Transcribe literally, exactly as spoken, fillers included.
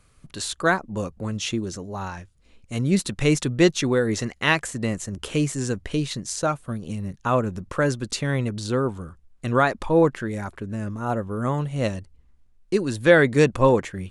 to scrapbook when she was alive and used to paste obituaries and accidents and cases of patient suffering in and out of the Presbyterian Observer and write poetry after them out of her own head. It was very good poetry.